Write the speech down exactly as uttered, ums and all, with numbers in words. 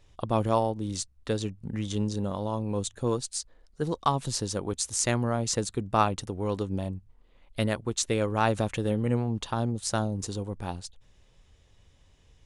About all these desert regions and along most coasts, little offices at which the samurai says goodbye to the world of men, and at which they arrive after their minimum time of silence is overpassed.